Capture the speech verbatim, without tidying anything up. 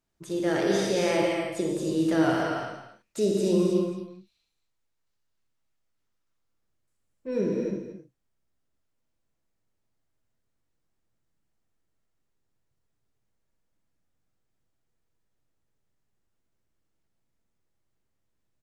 及的一些紧急的基金。嗯，